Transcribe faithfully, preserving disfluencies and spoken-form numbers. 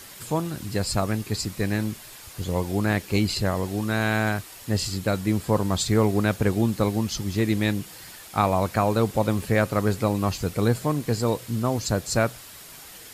Ja saben que si tenen pues, alguna queixa, alguna necessitat d'informació, alguna pregunta, algun suggeriment a l'alcalde, ho poden fer a través del nostre telèfon, que és el nou set set